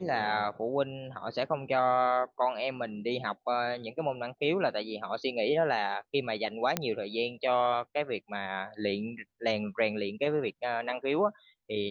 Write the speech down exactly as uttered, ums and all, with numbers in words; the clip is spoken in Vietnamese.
là phụ huynh họ sẽ không cho con em mình đi học ờ, những cái môn năng khiếu là tại vì họ suy nghĩ đó là khi mà dành quá nhiều thời gian cho cái việc mà luyện rèn rèn luyện cái việc ờ, năng khiếu á, thì